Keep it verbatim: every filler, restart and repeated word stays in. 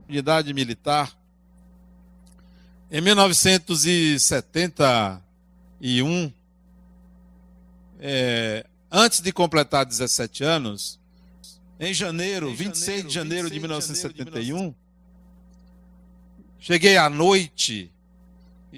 idade militar. Em mil novecentos e setenta e um, é, antes de completar dezessete anos, em janeiro, vinte e seis de janeiro de mil novecentos e setenta e um, cheguei à noite